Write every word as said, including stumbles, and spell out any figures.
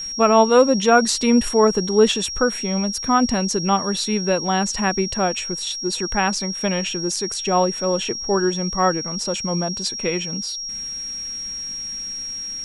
But although the jug steamed forth a delicious perfume, its contents had not received that last happy touch which the surpassing finish of the six Jolly Fellowship porters imparted on such momentous occasions.